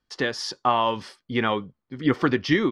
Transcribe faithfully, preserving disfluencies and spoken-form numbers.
of, you know, you know, for the Jews